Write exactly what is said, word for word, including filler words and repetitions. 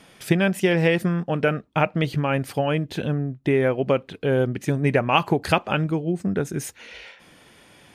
finanziell helfen. Und dann hat mich mein Freund, ähm, der Robert, äh, beziehungsweise nee, der Marco Krapp angerufen. Das ist